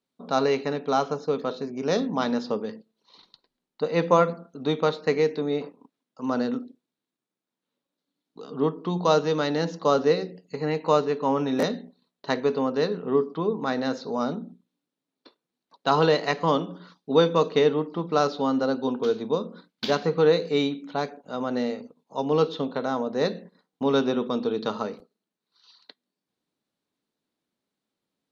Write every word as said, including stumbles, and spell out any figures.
তাহলে এখানে প্লাস আছে, ওই পাশে গেলে মাইনাস হবে। তো এরপর দুই পাশ থেকে তুমি মানে রুট টু কজ এ মাইনাস কজ এ, এখানে কজ এ কমন নিলে থাকবে তোমাদের রুট টু মাইনাস ওয়ান। তাহলে এখন উভয় পক্ষে রুট টু প্লাস ওয়ান দ্বারা গুণ করে দিব, যাতে করে এই ফ্রাক মানে অমূলদ সংখ্যাটা আমাদের মূলদে রূপান্তরিত হয়।